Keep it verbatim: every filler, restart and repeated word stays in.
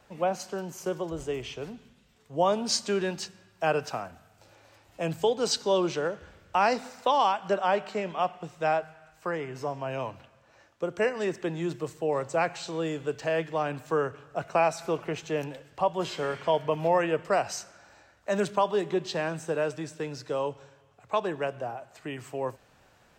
Western civilization, one student at a time. And full disclosure, I thought that I came up with that phrase on my own. But apparently it's been used before. It's actually the tagline for a classical Christian publisher called Memoria Press. And there's probably a good chance that as these things go, I probably read that three, four.